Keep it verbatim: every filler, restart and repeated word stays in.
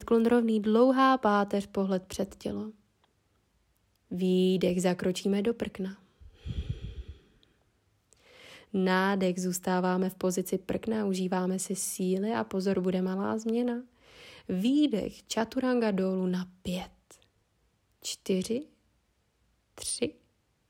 Sklon rovný, dlouhá páteř, pohled před tělo. Výdech, zakročíme do prkna. Nádech, zůstáváme v pozici prkna, užíváme si síly a pozor, bude malá změna. Výdech, čaturanga dolů na pět, čtyři, tři,